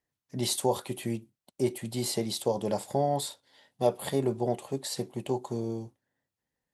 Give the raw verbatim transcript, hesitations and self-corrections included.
L'histoire que tu étudies, c'est l'histoire de la France. Mais après, le bon truc, c'est plutôt que